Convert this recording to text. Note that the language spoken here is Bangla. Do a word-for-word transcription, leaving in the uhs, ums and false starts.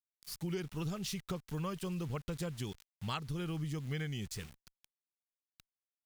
স্কুলের প্রধান শিক্ষক প্রণয়চন্দ্র ভট্টাচার্য মারধরের অভিযোগ মেনে নিয়েছেন।